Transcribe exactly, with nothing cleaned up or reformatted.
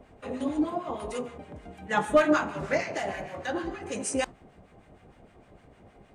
No, no, yo, la forma correcta de reportar una emergencia